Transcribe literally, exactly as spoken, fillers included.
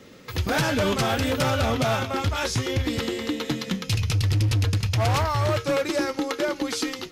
bẹ́ẹ̀ ló máa rí bọ́lọ́ba máa má ṣì rí. ọ̀ ó torí ẹmu dé mu ṣí.